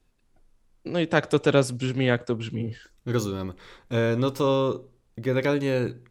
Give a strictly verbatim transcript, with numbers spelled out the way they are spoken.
No i tak to teraz brzmi, jak to brzmi. Rozumiem. E, No to generalnie